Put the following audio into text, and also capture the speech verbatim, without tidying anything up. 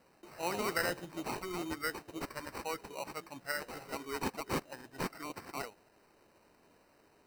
all universities, including universities, can afford to offer comparative language subjects as a discrete field.